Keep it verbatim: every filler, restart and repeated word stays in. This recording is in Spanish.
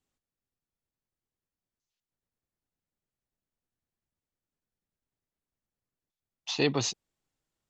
Sí, pues